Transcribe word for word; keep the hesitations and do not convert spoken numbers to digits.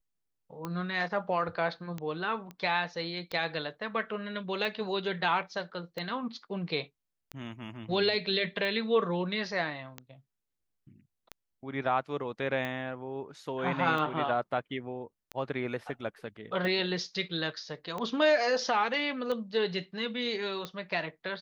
उन्होंने ऐसा पॉडकास्ट में बोला, वो क्या सही है क्या गलत है, बट उन्होंने बोला कि वो जो डार्क सर्कल्स थे ना उन, उनके, हम्म हम्म हम्म वो हम्म। लाइक लिटरली वो रोने से आए हैं उनके। हम्म। पूरी रात वो रोते रहे हैं, वो सोए नहीं हाँ पूरी हाँ, रात ताकि वो बहुत रियलिस्टिक लग सके। रियलिस्टिक लग सके उसमें। अ, सारे मतलब जो जितने भी अ, उसमें कैरेक्टर्स